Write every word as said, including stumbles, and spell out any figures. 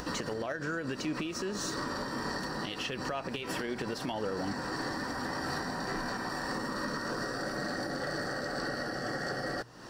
to the larger of the two pieces, it should propagate through to the smaller one.